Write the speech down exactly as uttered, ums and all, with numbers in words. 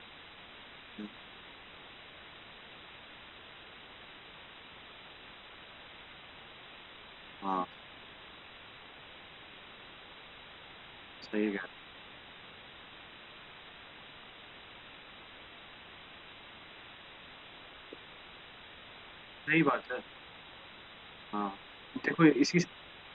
हाँ, सही कह सही बात है। हाँ, देखो इसी